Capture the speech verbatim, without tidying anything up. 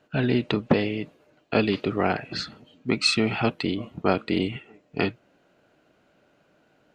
Early to bed, early to rise makes you healthy, wealthy, and